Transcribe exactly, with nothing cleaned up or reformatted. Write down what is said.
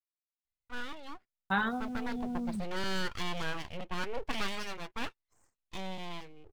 Ah. Simplemente porque si no, eh, literalmente la vida de papá, eh,